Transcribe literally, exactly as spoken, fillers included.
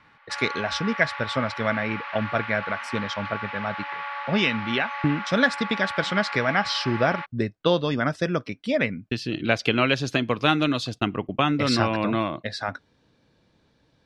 es que las únicas personas que van a ir a un parque de atracciones o a un parque temático hoy en día mm. son las típicas personas que van a sudar de todo y van a hacer lo que quieren. Sí, sí. Las que no les está importando, no se están preocupando. Exacto, no, no... exacto.